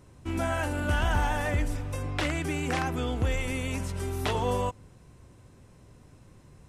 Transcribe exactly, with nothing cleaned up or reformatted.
My life, baby, I will wait for